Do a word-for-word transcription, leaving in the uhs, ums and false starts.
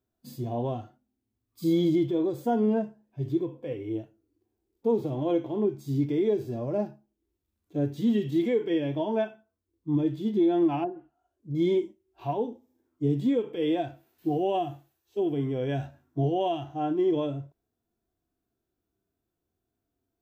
時候啊，自熱著個身咧係指個鼻啊。通常我哋講到自己嘅時候咧，就係指住自己嘅鼻嚟講嘅，唔係指住個眼、耳、口，而係指個鼻啊。我啊，蘇榮瑞啊，我啊啊呢個